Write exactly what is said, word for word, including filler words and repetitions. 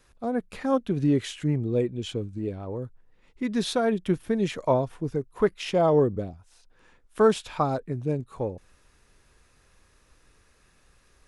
On account of the extreme lateness of the hour, he decided to finish off with a quick shower bath, first hot and then cold.